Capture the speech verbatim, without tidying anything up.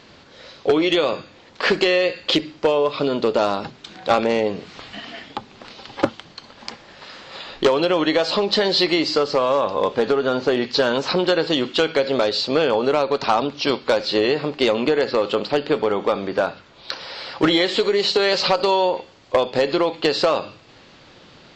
오히려 크게 기뻐하는도다. 아멘. 예, 오늘은 우리가 성찬식이 있어서 베드로전서 일 장 삼 절에서 육 절까지 말씀을 오늘하고 다음 주까지 함께 연결해서 좀 살펴보려고 합니다. 우리 예수 그리스도의 사도 베드로께서